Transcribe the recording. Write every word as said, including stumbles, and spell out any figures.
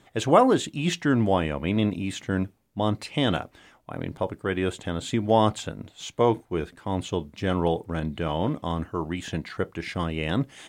as well as eastern Wyoming and eastern Montana. Wyoming Public Radio's Tennessee Watson spoke with Consul General Rendon on her recent trip to Cheyenne